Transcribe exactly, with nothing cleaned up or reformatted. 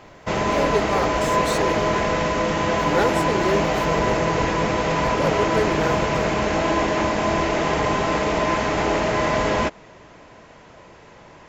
Ɛde ma asosɛ nanso nyɛ nso ɛbɔ nipa nyinaa ho ban.